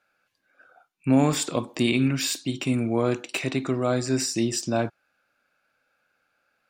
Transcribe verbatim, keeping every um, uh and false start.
Most of the English-speaking world categorizes these libraries